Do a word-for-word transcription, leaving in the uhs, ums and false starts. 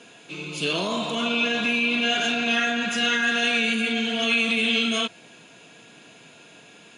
صراط الذين أنعمت عليهم غير المغضوب